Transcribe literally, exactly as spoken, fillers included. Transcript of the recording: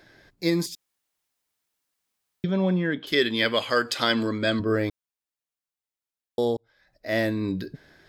In even when you're a kid and you have a hard time remembering and